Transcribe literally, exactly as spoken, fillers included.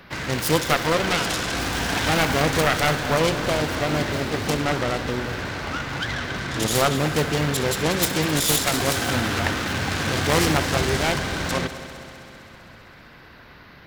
En cierta forma, van a tener que bajar cuentas, van a tener que ser más baratos. Y realmente tienen, los dueños tienen que cambiar su unidad. Porque hay una calidad.